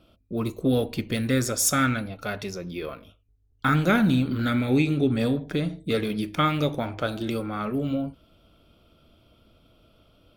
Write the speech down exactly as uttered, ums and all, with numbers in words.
ulikuwa ukipendeza sana nyakati za jioni. Angani mna mawingu meupe yaliyojipanga kwa mpangilio maalumu.